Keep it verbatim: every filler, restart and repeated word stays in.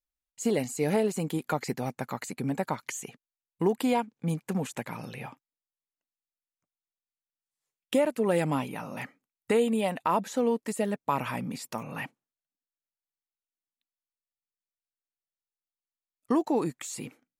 Silensio Helsinki kaksituhattakaksikymmentäkaksi. Lukija Minttu Mustakallio. Kertulle ja Maijalle. Teinien absoluuttiselle parhaimmistolle. Luku yksi.